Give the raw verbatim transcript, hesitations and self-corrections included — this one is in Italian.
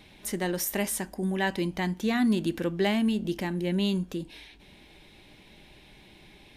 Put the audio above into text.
dallo stress accumulato in tanti anni di problemi, di cambiamenti.